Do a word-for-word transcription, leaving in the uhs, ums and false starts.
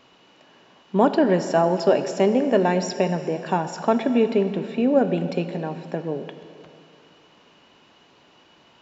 Motorists are also extending the lifespan of their cars, contributing to fewer being taken off the road.